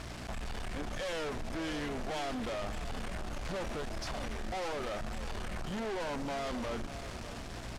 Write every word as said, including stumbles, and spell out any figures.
in every wonder, perfect order. You are my